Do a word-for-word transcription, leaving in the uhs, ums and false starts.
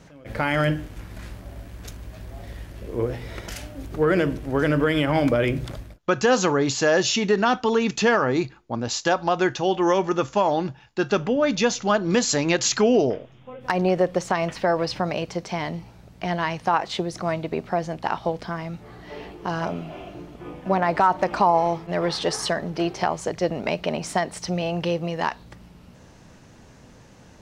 Kyron, we're gonna we're gonna bring you home, buddy. But Desiree says she did not believe Terry when the stepmother told her over the phone that the boy just went missing at school. I knew that the science fair was from eight to ten, and I thought she was going to be present that whole time. Um, when I got the call, there was just certain details that didn't make any sense to me and gave me that